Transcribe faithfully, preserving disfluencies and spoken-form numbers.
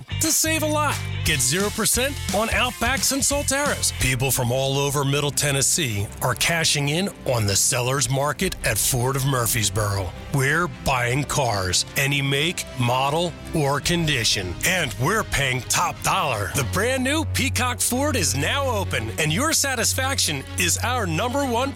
to save a lot. Get zero percent on Outbacks and Solteras. People from all over Middle Tennessee are cashing in on the seller's market at Ford of Murfreesboro. We're buying cars, any make, model, or condition. And we're paying top dollar. The brand new Peacock Ford is now open, and your satisfaction is our number one